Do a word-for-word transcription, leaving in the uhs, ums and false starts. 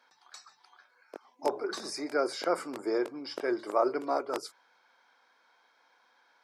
Ob sie das schaffen werden, stellt Waldemar das